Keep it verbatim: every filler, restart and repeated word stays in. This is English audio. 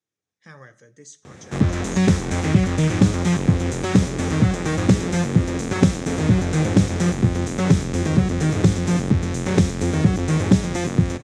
However, this project